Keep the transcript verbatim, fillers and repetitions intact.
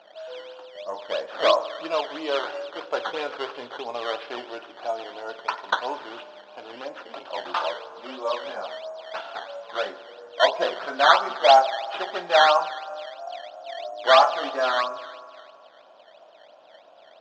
Okay, so, you know, we are, just by chance, listening to one of our favorite Italian-American composers, Henry Mancini. Oh, we love him. We love him. Great. Okay, so now we've got chicken down, broccoli down,